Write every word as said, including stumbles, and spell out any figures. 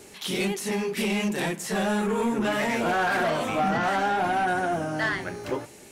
คิดถึงเพียงแต่เธอรู้ไหม